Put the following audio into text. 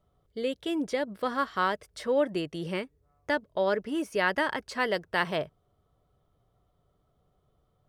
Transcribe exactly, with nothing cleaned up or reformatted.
लेकिन जब वह हाथ छोड़ देती हैं, तब और भी ज़्यादा अच्छा लगता है।